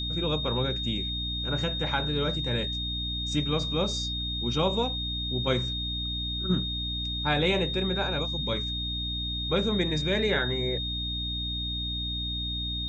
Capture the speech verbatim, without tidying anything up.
في لغات برمجه كتير. انا خدت لحد دلوقتي ثلاثه، سي بلس بلس وجافا وبايثون. حاليا الترم ده انا باخد بايثون. بايثون بالنسبه لي يعني